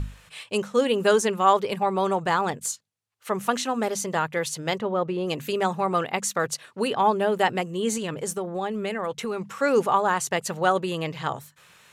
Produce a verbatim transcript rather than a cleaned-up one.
including those involved in hormonal balance. From functional medicine doctors to mental well-being and female hormone experts, we all know that magnesium is the one mineral to improve all aspects of well-being and health.